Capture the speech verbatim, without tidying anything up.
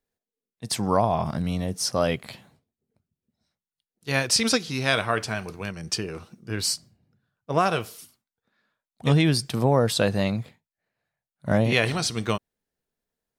it's raw. I mean, it's like, yeah, it seems like he had a hard time with women too. There's a lot of, well, he was divorced, I think. Right? Yeah, he must have been going.